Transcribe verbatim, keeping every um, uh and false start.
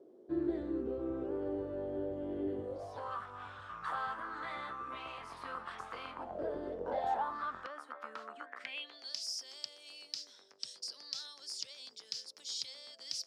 Claim the same. Somehow we're strangers, but share this